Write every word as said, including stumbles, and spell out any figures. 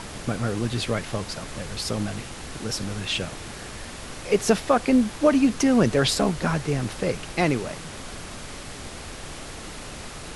My, my religious right folks out there, there's so many that listen to this show. It's a fucking, what are you doing? They're so goddamn fake. Anyway.